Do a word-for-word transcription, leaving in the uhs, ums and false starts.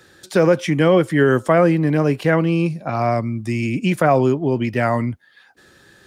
To let you know, if you're filing in L A County, um, the e-file will, will be down